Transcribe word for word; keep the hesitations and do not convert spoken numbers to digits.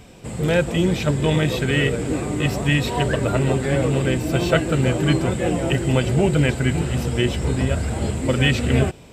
मैं तीन शब्दों में श्रेय इस देश के प्रधानमंत्री, उन्होंने सशक्त नेतृत्व, एक मजबूत नेतृत्व इस देश को दिया। प्रदेश के